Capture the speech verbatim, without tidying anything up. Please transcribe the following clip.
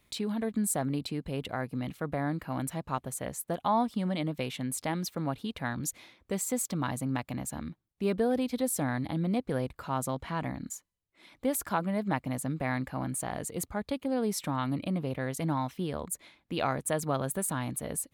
two hundred seventy-two page argument for Baron Cohen's hypothesis that all human innovation stems from what he terms the systemizing mechanism, the ability to discern and manipulate causal patterns. This cognitive mechanism, Baron Cohen says, is particularly strong in innovators in all fields, the arts as well as the sciences,